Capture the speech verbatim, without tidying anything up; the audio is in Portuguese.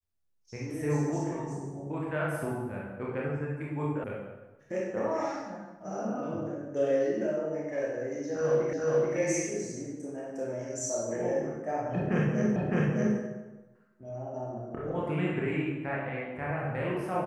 Tem que ser o Esse gosto, sim. o gosto é açúcar. Eu quero sentir o gosto da açúcar. Nossa, Ah, não, não. da- daí não, né, cara? Daí já Não, fica, não, fica ninguém. esquisito, né? Também o sabor Pô. fica ruim. Não, não, não. Pronto, lembrei. Ca- É caramelo